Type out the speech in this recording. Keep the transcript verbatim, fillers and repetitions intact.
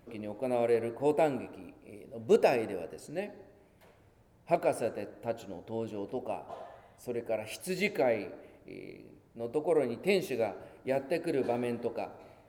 時に行われる講談劇の舞台ではですね、博士たちの登場とか、それから羊飼いのところに天使がやってくる場面とか、